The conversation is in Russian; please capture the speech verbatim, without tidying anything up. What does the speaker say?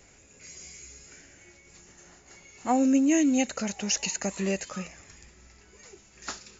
а у меня нет картошки с котлеткой